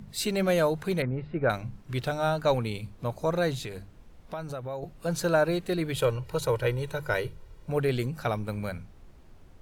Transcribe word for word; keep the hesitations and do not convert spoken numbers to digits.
सिनेमायाव फैनायनि सिगां बिथाङा गावनि नखर रायजो पान्जाबआव ओनसोलारि टेलिभिजन फोसावथायनि थाखाय मडेलिं खालामदोंमोन।